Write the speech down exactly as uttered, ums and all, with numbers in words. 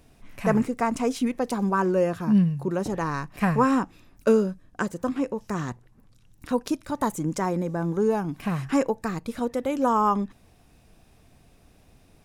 แต่มันคือการใช้ชีวิตประจำวันเลยค่ะคุณรัชดาว่าเอออาจจะต้องให้โอกาสเขาคิดเขาตัดสินใจในบางเรื่องให้โอกาสที่เขาจะได้ลอง